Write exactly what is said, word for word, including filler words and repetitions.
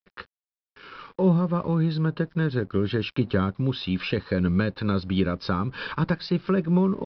Ohava ohy zmetek neřekl, že škyťák musí všechen med nazbírat sám, a tak si flegmon